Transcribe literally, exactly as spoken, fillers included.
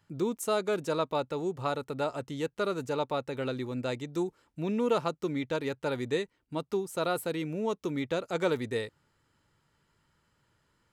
ದೂಧ್ಸಾಗರ್ ಜಲಪಾತವು ಭಾರತದ ಅತಿ ಎತ್ತರದ ಜಲಪಾತಗಳಲ್ಲಿ ಒಂದಾಗಿದ್ದು, ಮುನ್ನೂರ ಹತ್ತು ಮೀಟರ್ ಎತ್ತರವಿದೆ ಮತ್ತು ಸರಾಸರಿ ಮೂವತ್ತು ಮೀಟರ್ ಅಗಲವಿದೆ.